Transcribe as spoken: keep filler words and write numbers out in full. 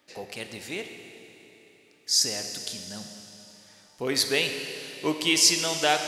qualquer dever? Certo que não. Pois bem, o que se não dá